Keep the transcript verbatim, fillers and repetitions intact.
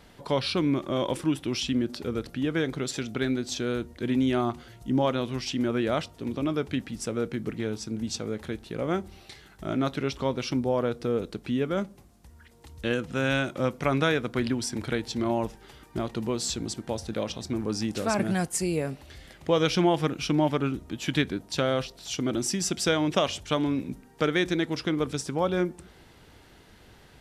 Ka shumë uh, ofrues të ushqimit edhe të pijeve, janë kryesisht brendet që rinia i marrin ato ushqime edhe jashtë, domethënë edhe pi picave, edhe pi burgerëve, sandviçave dhe krejt tjerave. Uh, natyrisht ka edhe shumë bare të, të pijeve. Edhe uh, prandaj edhe po i lusim krejt që me ardh me autobus që mos me pas të lash as me vozita. Çfarë kënaqësie. Po edhe shumë afër, shumë afër qytetit, që është shumë e rëndësishme sepse unë thash, për shembull, për veten e kur shkojnë për festivale,